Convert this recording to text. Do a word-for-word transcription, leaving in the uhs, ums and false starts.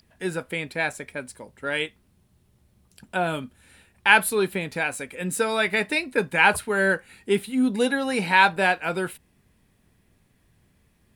is a fantastic head sculpt, right? Um, absolutely fantastic. And so, like, I think that that's where, if you literally have that other